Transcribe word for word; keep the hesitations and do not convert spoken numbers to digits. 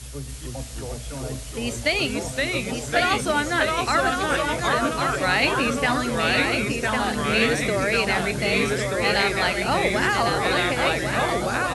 These things, these things, but also I'm not art, right? He's telling me, he's telling me the story and everything, and I'm like, oh wow, okay, wow, wow.